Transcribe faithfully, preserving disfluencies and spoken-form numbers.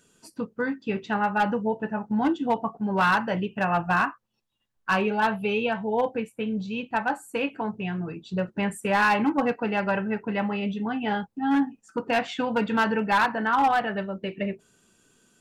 porque eu tinha lavado roupa, eu tava com um monte de roupa acumulada ali pra lavar. Aí lavei a roupa, estendi, tava seca ontem à noite. Daí eu pensei, ah, eu não vou recolher agora, eu vou recolher amanhã de manhã. Ah, escutei a chuva de madrugada, na hora levantei pra recolher.